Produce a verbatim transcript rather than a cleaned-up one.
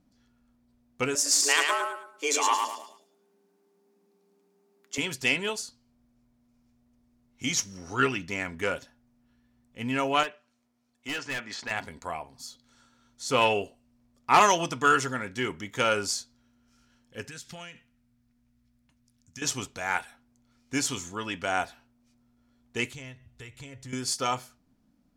But it's... As a snapper, he's awful. James Daniels? He's really damn good. And you know what? He doesn't have these snapping problems. So, I don't know what the Bears are going to do because at this point, this was bad. This was really bad. They can't they can't do this stuff.